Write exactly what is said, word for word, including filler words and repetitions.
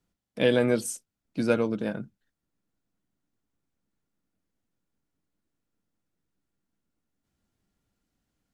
Eğleniriz. Güzel olur yani.